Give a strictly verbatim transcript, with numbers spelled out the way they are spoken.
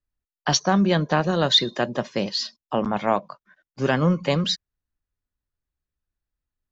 Està ambientada a la ciutat de Fes, al Marroc, durant un temps.